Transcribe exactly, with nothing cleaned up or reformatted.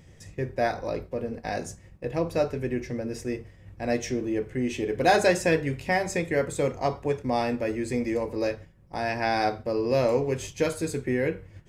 hit that like button, as it helps out the video tremendously and I truly appreciate it. But as I said, you can sync your episode up with mine by using the overlay I have below, which just disappeared.